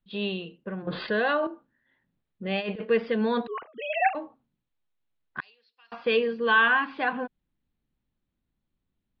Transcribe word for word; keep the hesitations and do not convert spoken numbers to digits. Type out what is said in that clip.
de promoção, né? E depois você monta o hotel, aí os passeios lá se arrumam